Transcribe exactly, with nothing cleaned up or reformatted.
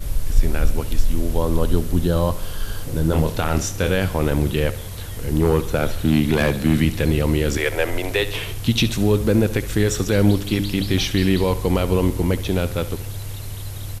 színházban, hisz jóval nagyobb ugye a, nem a tánctere, hanem ugye nyolcszáz főig lehet bővíteni, ami azért nem mindegy. Kicsit volt bennetek félsz az elmúlt két-két és fél év alkalmával, amikor megcsináltátok?